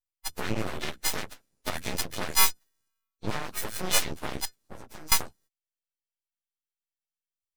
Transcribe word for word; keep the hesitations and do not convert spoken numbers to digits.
finally get clipped back into place. Now the finishing point of the pencil.